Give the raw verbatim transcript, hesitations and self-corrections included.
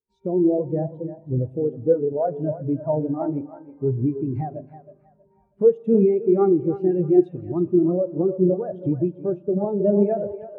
Stonewall Jackson, with a force barely large enough to be called an army, was wreaking havoc. First two Yankee armies were sent against him, one from the north, one from the west. He beat first the one, then the other.